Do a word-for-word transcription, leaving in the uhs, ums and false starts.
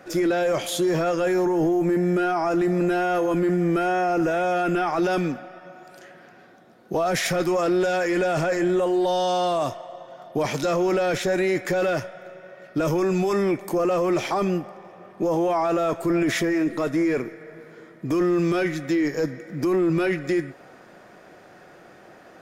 لا يحصيها غيره مما علمنا ومما لا نعلم، وأشهد أن لا إله إلا الله وحده لا شريك له، له الملك وله الحمد وهو على كل شيء قدير، ذو المجد ذو المجد